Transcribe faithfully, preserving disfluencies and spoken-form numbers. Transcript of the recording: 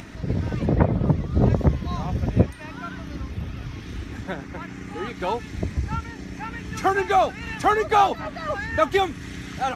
There you go. Turn and go. Turn and go. Now give him.